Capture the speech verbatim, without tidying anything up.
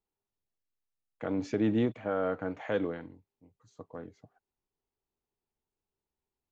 كان ثري دي، كانت حلوة يعني، قصة كويسة.